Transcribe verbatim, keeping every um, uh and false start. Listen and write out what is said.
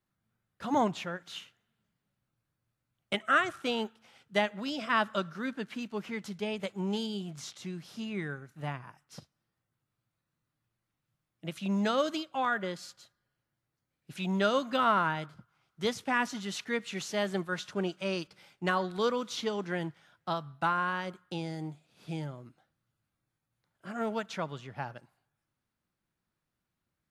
Come on, church. And I think that we have a group of people here today that needs to hear that. And if you know the artist, if you know God, this passage of Scripture says in verse twenty-eight, now little children, abide in Him. I don't know what troubles you're having.